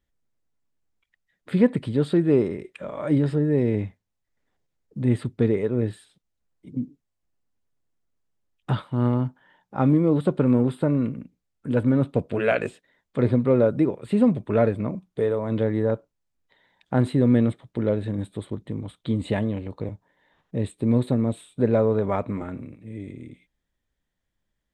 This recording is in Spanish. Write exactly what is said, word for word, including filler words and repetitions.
Fíjate que yo soy de, ay, yo soy de, de superhéroes. Y- Ajá. A mí me gusta, pero me gustan las menos populares. Por ejemplo, las, digo, sí son populares, ¿no? Pero en realidad han sido menos populares en estos últimos quince años, yo creo. Este, me gustan más del lado de Batman.